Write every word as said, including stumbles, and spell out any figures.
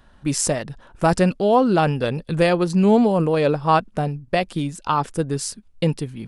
be said that in all London there was no more loyal heart than Becky's after this interview.